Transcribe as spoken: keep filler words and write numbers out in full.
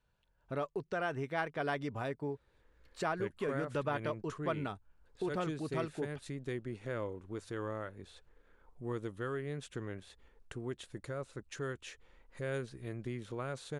र उत्तराधिकारका लागि भएको चालुक्य युद्धबाट उत्पन्न उथलपुथलको were the very instruments to which the Catholic Church has in these last